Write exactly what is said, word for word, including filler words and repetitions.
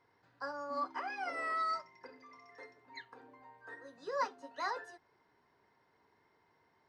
Oh, Earl! Would you like to go to...